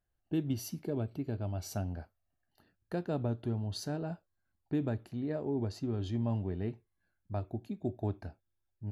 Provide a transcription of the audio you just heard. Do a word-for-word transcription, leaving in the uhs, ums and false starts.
pe bisika batekaka masanga. Kaka bato ya mosala pe bakilia oyo basi bazwi mangwele bakoki kokota